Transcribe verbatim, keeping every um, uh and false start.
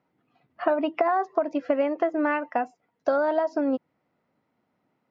Fabricadas por diferentes marcas, todas las unidades